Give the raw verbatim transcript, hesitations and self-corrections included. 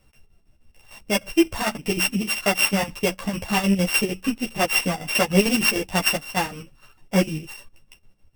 La plupart des illustrations qui accompagnent ces publications sont réalisées par sa femme, Olive.